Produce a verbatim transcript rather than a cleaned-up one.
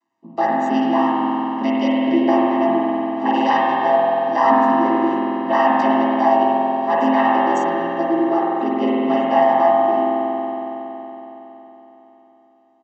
ಬನ್ಸಿಲ್ಲ cricket ಕ್ರೀಡಾಂಗಣವು ಹರಿಯಾಣದ ಲಾಂಚಿಯಲ್ಲಿ ರಾಜ್ಯ ಹೆದ್ದಾರಿ ಹದಿನಾರರ ಸಮೀಪವಿರುವ ಕ್ರಿಕೆಟ್ ಮೈದಾನವಾಗಿದೆ.